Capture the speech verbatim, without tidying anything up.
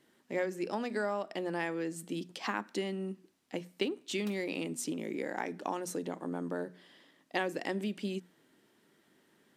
Like, I was the only girl, and then I was the captain, I think, junior and senior year. I honestly don't remember. And I was the M V P.